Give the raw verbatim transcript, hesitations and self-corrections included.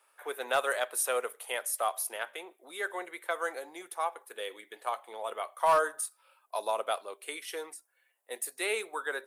With another episode of Can't Stop Snapping. We are going to be covering a new topic today. We've been talking a lot about cards, a lot about locations, and today we're going to